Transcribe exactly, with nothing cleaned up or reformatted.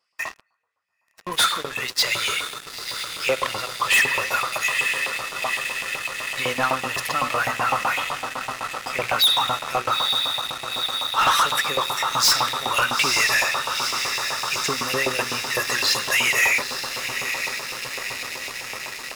उसको भी चाहिए कि अपने रब को शुक्र अदा करे। ये नाम इस तरह बड़ा नाम है कि अल्लाह सुब्हानहू व तआला आखिरत के वक्त इंसान को गारंटी दे रहा है कि तू मरेगा नहीं, तेरा दिल जिंदा ही रहेगा।